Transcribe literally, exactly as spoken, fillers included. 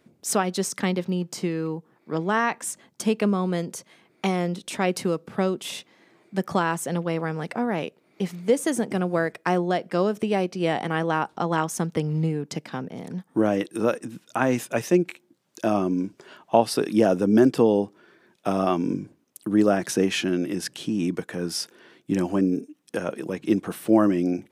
So I just kind of need to relax, take a moment, and try to approach the class in a way where I'm like, all right, if this isn't going to work, I let go of the idea and I allow, allow something new to come in. Right. I I think um, also, yeah, the mental um, relaxation is key because, you know, when, uh, like in performing,